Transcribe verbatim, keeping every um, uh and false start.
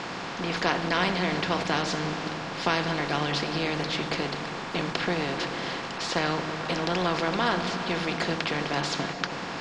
You've got nine hundred twelve thousand five hundred dollars a year that you could improve. So in a little over a month, you've recouped your investment.